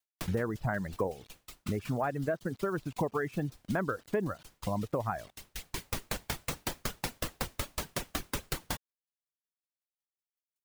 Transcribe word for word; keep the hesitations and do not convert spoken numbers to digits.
their retirement goals. Nationwide Investment Services Corporation, member FINRA, Columbus, Ohio.